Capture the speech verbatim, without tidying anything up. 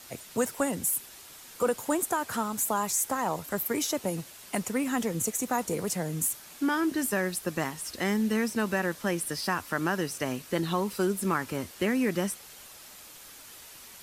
with Quince. Go to quince.com slash style for free shipping and three sixty-five day returns. Mom deserves the best, and there's no better place to shop for Mother's Day than Whole Foods Market. They're your destination.